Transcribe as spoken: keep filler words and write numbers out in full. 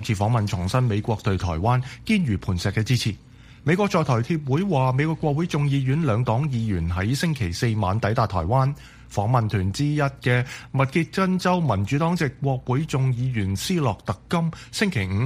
次訪問重申美國對台灣堅如磐石嘅支持。美國在台協會話，美國國會眾議院兩黨議員喺星期四晚抵達台灣。訪問團之一嘅密歇根州民主黨籍國會眾議員斯洛特金星期五